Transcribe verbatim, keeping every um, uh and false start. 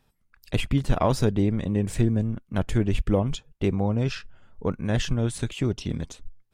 Er spielte außerdem in den Filmen "Natürlich blond", "Dämonisch" und "National Security" mit.